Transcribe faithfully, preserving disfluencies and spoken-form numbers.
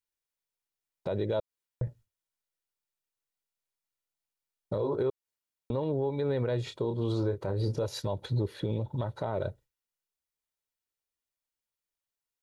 Tá ligado? Eu, eu não vou me lembrar de todos os detalhes da sinopse do filme, mas, cara,